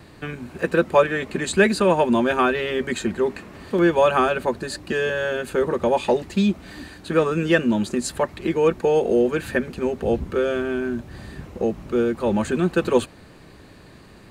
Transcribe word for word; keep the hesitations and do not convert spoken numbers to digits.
Etter et par krysslegg så havna vi her i Bykselkrok. Og vi var her faktisk eh, før klokka var halv ti. Så vi hadde en gjennomsnittsfart i går på over fem knop opp, eh, opp eh, Kalmarsundet til tross.